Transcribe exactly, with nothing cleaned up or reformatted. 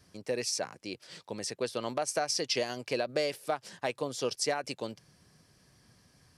interessati. Come se questo non bastasse, c'è anche la beffa ai consorziati con